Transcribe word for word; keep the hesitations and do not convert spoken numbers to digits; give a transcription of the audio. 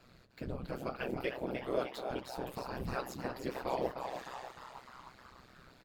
Genau, der Verein Gecko gehört halt zum Verein Herz mit T V.